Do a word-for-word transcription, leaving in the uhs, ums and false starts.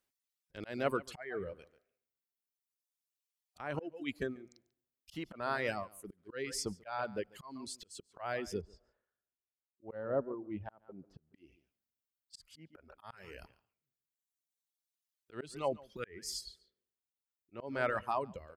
and I never tire of it. I hope we can keep an eye out for the grace of God that comes to surprise us wherever we happen to be. Just keep an eye out. There is no place, no matter how dark,